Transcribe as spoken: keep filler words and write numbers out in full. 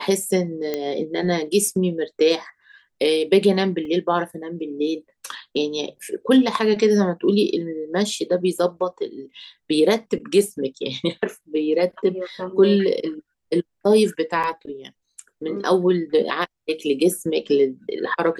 أحس إن إن أنا جسمي مرتاح، آآ باجي أنام بالليل باعرف أنام بالليل، يعني ف كل حاجة كده زي ما تقولي المشي ده بيضبّط ال بيرتّب جسمِك يعني عارفة بيرتّب أيوه كل فاهماكِ. ال الوظايف بتاعته يعني، من إمم. أول عقلِك لجسمِك ل لحركة